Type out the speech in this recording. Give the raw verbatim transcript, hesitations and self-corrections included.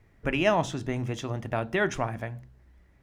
but he also was being vigilant about their driving.